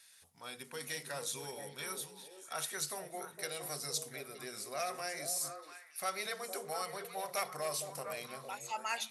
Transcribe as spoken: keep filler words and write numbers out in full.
Mas depois quem casou mesmo, acho que eles estão querendo fazer as comidas deles lá, mas família é muito bom, é muito bom estar próximo também, né? Passar mais